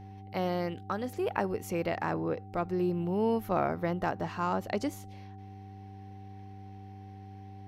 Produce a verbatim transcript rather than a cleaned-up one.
And honestly, I would say that I would probably move or rent out the house. I just